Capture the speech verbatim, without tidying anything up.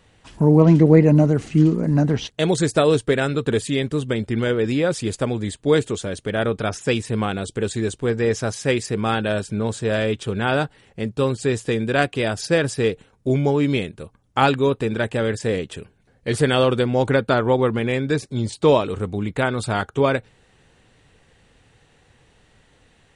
Hemos estado esperando trescientos veintinueve días y estamos dispuestos a esperar otras seis semanas, pero si después de esas seis semanas no se ha hecho nada, entonces tendrá que hacerse un movimiento. Algo tendrá que haberse hecho. El senador demócrata Robert Menéndez instó a los republicanos a actuar